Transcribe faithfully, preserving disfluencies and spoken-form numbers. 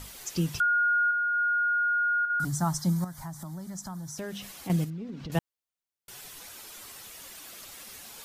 Austin York has the latest on the search and the new development.